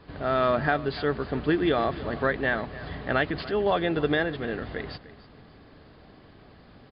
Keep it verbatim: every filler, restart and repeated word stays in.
uh, have the server completely off, like right now, and I could still log into the management interface.